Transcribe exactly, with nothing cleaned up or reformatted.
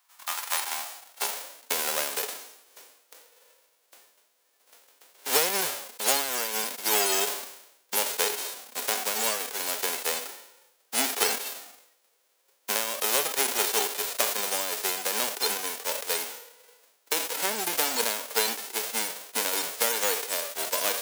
in and around it. When wiring your MOSFETs, in fact when wiring pretty much anything, use crimps. Now a lot of people are sort of just stuffing the wires in, they're not putting them in properly. It can be done without crimps if you, you know, very very careful, but I've